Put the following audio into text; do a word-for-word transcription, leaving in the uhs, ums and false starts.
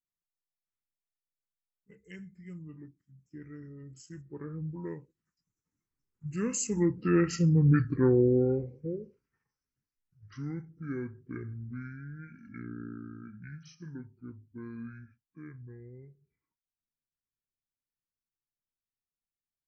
Entiendo lo que quieres decir. Por ejemplo, yo solo estoy haciendo mi trabajo. Yo te atendí, eh, hice lo que pediste, ¿no?